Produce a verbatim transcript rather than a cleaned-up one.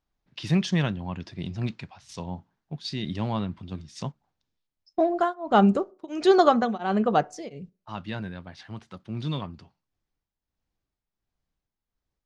기생충이란 영화를 되게 인상 깊게 봤어. 혹시 이 영화는 본 적 있어? 송강호 감독? 봉준호 감독 말하는 거 맞지? 아, 미안해. 내가 말 잘못했다. 봉준호 감독.